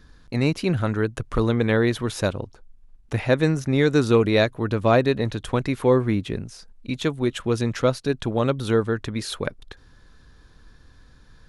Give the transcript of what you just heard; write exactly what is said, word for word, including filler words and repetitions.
In eighteen hundred, the preliminaries were settled. The heavens near the zodiac were divided into twenty-four regions, each of which was entrusted to one observer to be swept.